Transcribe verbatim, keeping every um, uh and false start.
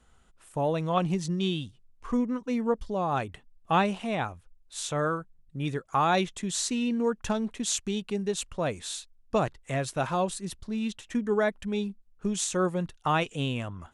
falling on his knee, prudently replied, "I have, sir, neither eyes to see nor tongue to speak in this place, but as the house is pleased to direct me, whose servant I am."